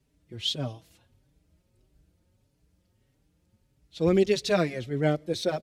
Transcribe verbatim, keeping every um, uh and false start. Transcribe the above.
yourself. So let me just tell you as we wrap this up,